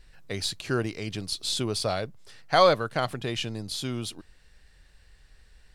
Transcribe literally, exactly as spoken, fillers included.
a security agent's suicide. However, confrontation ensues